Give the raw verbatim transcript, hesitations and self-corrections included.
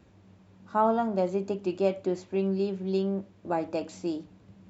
how long does it take to get to Springleaf Link by taxi